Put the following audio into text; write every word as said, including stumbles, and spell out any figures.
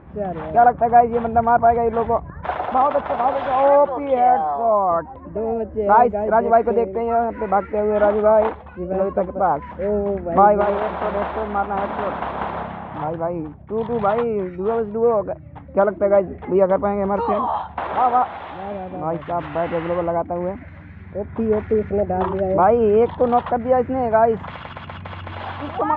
क्या लगता है गाइस ये बंदा मार पाएगा इन लोगों को? बहुत अच्छा बहुत अच्छा ओपी हेडशॉट। दो बच्चे गाइस राजू भाई को देखते हैं यहाँ पे भागते हुए राजू भाई ललिता के पास। भाई भाई हेडशॉट हेडशॉट मारना हेडशॉट भाई भाई टू टू भाई डुओ डुओ। क्या लगता है गाइस भैया कर पाएंगे हमारे फ्रेंड? वाह वाह भाई साहब बैट एक लोगों लगाता हुए ओपी ओपी इसने डाल दिया भाई। एक तो नॉक कर दिया इसने गाइस।